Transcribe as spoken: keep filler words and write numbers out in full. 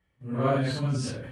What do I next Wednesday?